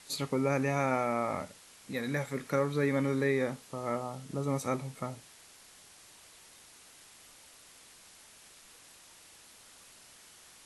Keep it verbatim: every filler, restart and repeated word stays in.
مصر كلها ليها يعني ليها في القرار زي ما انا ليا، فلازم اسألهم فعلا.